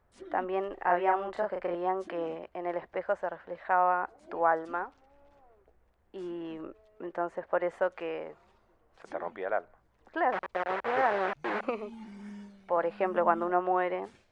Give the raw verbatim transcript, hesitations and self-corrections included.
También había muchos que creían que en el espejo se reflejaba tu alma, y entonces por eso que... Se te rompía el alma. Claro, se te rompía el alma. Por ejemplo, cuando uno muere,